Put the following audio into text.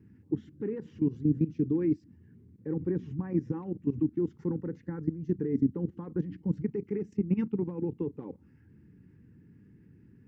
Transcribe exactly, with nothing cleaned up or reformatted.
os preços em vinte e dois eram preços mais altos do que os que foram praticados em vinte e três. Então, o fato da gente conseguir ter crescimento no valor total